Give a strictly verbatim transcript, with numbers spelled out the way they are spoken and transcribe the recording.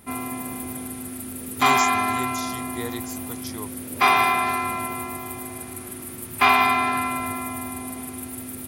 Песня ямщик Гарик Сукачев.